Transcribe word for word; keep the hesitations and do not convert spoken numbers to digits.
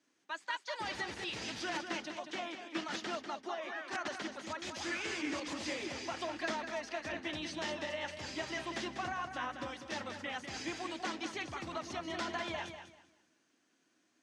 Поставьте нойз эм си, диджей ответит окей, и нажмет на плей, к радости позвонивший ее друзей. Потом карабкаясь, как альпинист на Эверест, я влезу в хит-парад на одно из первых мест и буду там висеть, покуда всем не надоест.